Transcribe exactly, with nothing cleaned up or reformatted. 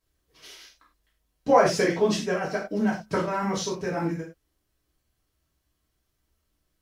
può essere considerata una trama sotterranea.